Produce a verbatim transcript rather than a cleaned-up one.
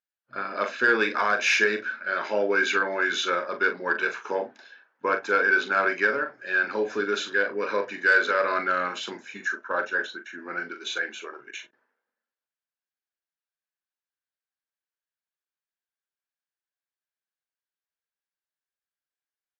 uh, a fairly odd shape. Uh, hallways are always uh, a bit more difficult, but uh, it is now together, and hopefully this will, get, will help you guys out on uh, some future projects that you run into the same sort of issue.